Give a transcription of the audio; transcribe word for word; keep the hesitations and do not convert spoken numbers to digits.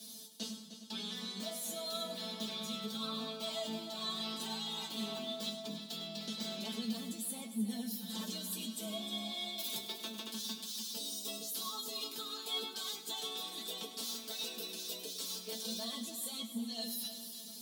quatre-vingt-dix-sept neuf Radio Cité. Sans écran et matin. quatre-vingt-dix-sept neuf